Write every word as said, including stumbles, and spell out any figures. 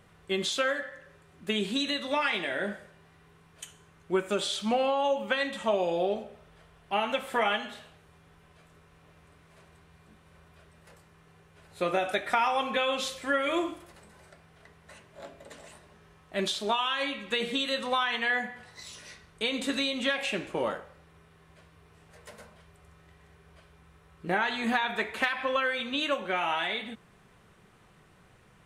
Insert the heated liner with a small vent hole on the front so that the column goes through, and slide the heated liner into the injection port. Now you have the capillary needle guide